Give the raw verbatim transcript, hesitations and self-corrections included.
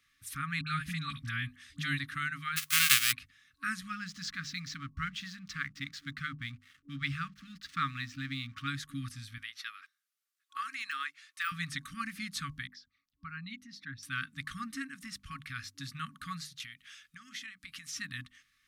family life in lockdown during the coronavirus pandemic, as well as discussing some approaches and tactics for coping, will be helpful to families living in close quarters with each other. Arnie and I delve into quite a few topics, but I need to stress that the content of this podcast does not constitute, nor should it be considered,